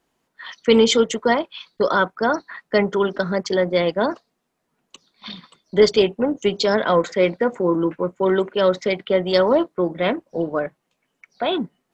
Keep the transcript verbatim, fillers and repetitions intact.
Finish हो चुका है, तो आपका कंट्रोल कहाँ चला जाएगा, the statement which are outside the for loop, और फॉर लूप के आउटसाइड क्या दिया हुआ है, प्रोग्राम ओवर। फाइन।